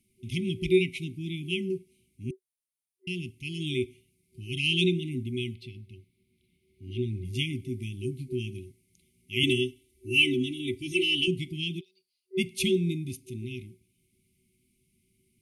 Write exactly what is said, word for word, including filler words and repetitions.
ధర్మ పరిరక్షణ కోరే వాళ్ళు తలల్ని కోరాలని మనం డిమాండ్ చేద్దాం. మనం నిజాయితీగా లౌకికవాదులు అయినా వాళ్ళు మనల్ని కుజనా లౌకికవాదులని నిత్యం నిందిస్తున్నారు.